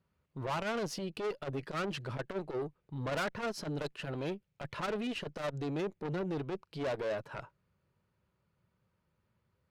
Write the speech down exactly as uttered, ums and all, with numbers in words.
वाराणसी के अधिकांश घाटों को मराठा संरक्षण में अठारहवीं शताब्दी में पुनर्निर्मित किया गया था।